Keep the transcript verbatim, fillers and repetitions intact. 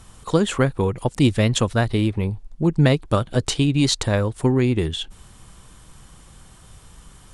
Close record of the events of that evening would make but a tedious tale for readers.